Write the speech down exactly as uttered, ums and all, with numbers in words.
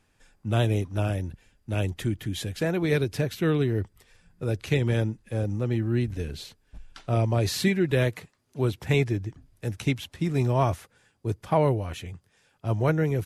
nine eight nine, nine two two six. And we had a text earlier that came in, and let me read this. Uh, my cedar deck was painted and keeps peeling off with power washing. I'm wondering if